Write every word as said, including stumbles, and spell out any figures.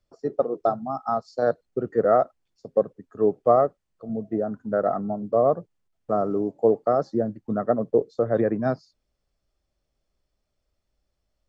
terutama aset bergerak seperti gerobak, kemudian kendaraan motor, lalu kulkas yang digunakan untuk sehari-harinya.